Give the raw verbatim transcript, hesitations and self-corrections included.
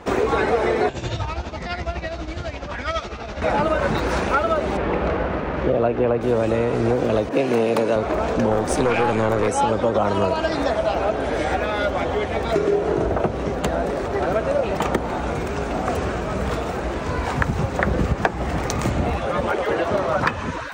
ഇളക്കി ഇളക്കി വലയിൽ നിന്ന് ഇളക്കി നേരെ ബോക്സിലോട്ട് ഇടുന്നതാണ് കേസ് ഇപ്പോൾ കാണുന്നത്.